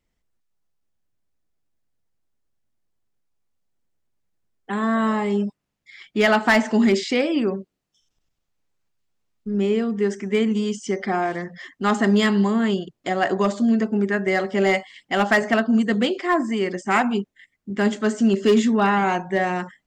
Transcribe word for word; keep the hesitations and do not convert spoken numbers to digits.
Ai, e ela faz com recheio? Meu Deus, que delícia, cara. Nossa, minha mãe, ela, eu gosto muito da comida dela, que ela é, ela faz aquela comida bem caseira, sabe? Então, tipo assim, feijoada,